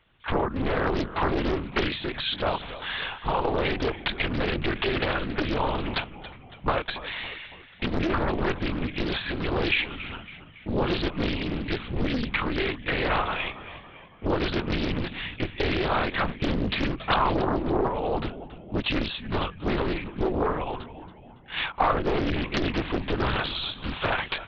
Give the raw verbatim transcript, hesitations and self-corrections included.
ordinarily primitive, basic stuff, all the way to, to commander data and beyond. But if we are living in a simulation, what does it mean if we create A I? What does it mean if A I comes into our world, which is not really the world? Are they any different than us? In fact,